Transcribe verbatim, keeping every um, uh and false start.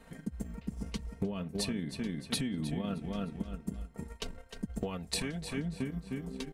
One, two, two, two, one, one, one, one, two, two, two, two, two.